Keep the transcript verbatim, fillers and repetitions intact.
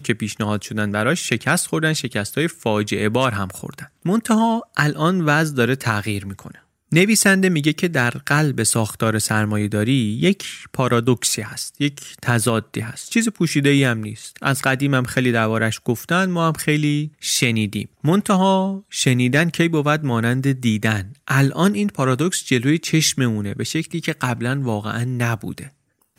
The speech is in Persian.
که پیشنهاد شدن براش شکست خوردن، شکست‌های فاجعه بار هم خوردن. منتها الان وضع داره تغییر میکنه. نویسنده میگه که در قلب ساختار سرمایه‌داری یک پارادوکسی هست، یک تضادی هست. چیز پوشیده‌ای هم نیست. از قدیم هم خیلی دربارش گفتن، ما هم خیلی شنیدیم. منتها شنیدن کی بود مانند دیدن. الان این پارادوکس جلوی چشممونه به شکلی که قبلا واقعا نبوده.